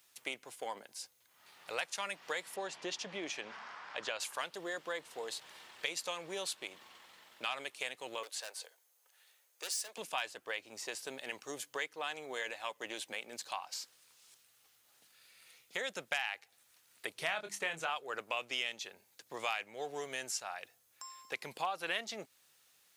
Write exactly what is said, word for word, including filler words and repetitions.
speed performance. Electronic brake force distribution adjusts front to rear brake force based on wheel speed, not a mechanical load sensor. This simplifies the braking system and improves brake lining wear to help reduce maintenance costs. Here at the back, the cab extends outward above the engine to provide more room inside. The composite engine